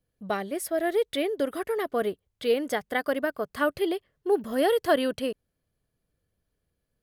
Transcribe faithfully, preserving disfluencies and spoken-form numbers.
ବାଲେଶ୍ୱରରେ ଟ୍ରେନ୍ ଦୁର୍ଘଟଣା ପରେ ଟ୍ରେନ୍ ଯାତ୍ରା କରିବା କଥା ଉଠିଲେ ମୁଁ ଭୟରେ ଥରିଉଠେ।